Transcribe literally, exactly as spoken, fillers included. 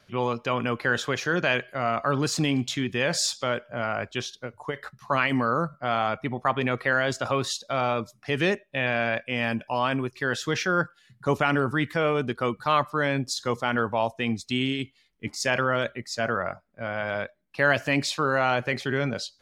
People that don't know Kara Swisher that uh, are listening to this, but uh, just a quick primer. Uh, people probably know Kara as the host of Pivot uh, and On with Kara Swisher, co-founder of Recode, the Code Conference, co-founder of All Things D, et cetera, et cetera. Uh, Kara, thanks for uh, thanks for doing this.